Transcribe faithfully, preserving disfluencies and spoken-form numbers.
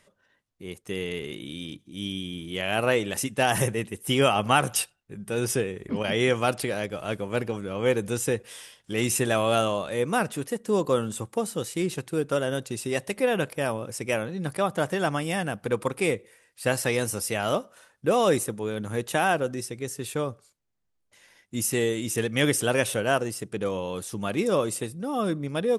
Este, y, y agarra y la cita de testigo a March. Entonces, bueno, ahí es March a, co- a comer con Flaubert. Entonces le dice el abogado, eh, March, ¿usted estuvo con su esposo? Sí, yo estuve toda la noche. Y dice, ¿y hasta qué hora nos quedamos? Se quedaron. "Y nos quedamos hasta las tres de la mañana. ¿Pero por qué? ¿Ya se habían saciado? No, dice, porque nos echaron, dice, qué sé yo. Y se, y se, medio que se larga a llorar, dice, pero su marido, dice, no, mi marido